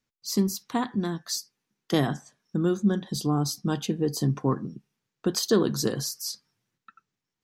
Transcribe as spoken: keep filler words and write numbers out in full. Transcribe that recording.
Since Patnaik's death, the movement has lost much of its importance, but still exists.